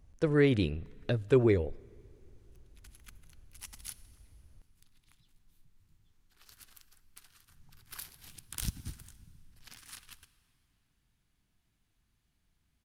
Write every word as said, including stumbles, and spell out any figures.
The reading of the will.